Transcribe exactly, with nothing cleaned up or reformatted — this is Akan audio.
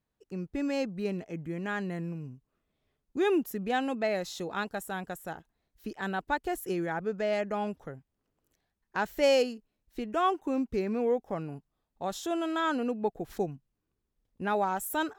mpem abien ne aduonu anan no mu. Wim tebea no bɛyɛ hyew ankasa ankasa, fi anapa kɛse awurabe bɛyɛ dɔnkor. Afei, fi dɔnkor mpɛmu rekɔ no, ɔhyew no n'ano no bɔkɔ fam, na wɔasan